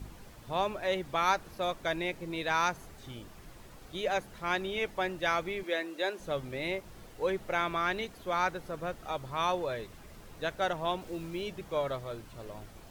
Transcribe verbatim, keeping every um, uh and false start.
हम एहि बातसँ कनेक निराश छी कि स्थानीय पंजाबी व्यंजनसभमे ओहि प्रामाणिक स्वादसभक अभाव अछि जकर हम उम्मीद कऽ रहल छलहुँ।